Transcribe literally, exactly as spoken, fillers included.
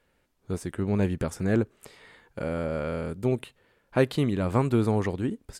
Ça, c'est que mon avis personnel. Euh, donc, Hakim, il a vingt-deux ans aujourd'hui, parce